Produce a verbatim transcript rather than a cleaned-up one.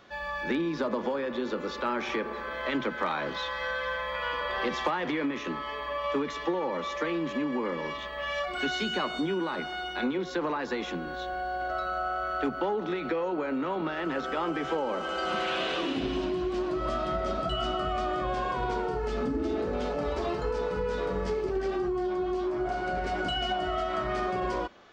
These are the voyages of the starship Enterprise. Its five-year mission, to explore strange new worlds, to seek out new life and new civilizations, to boldly go where no man has gone before.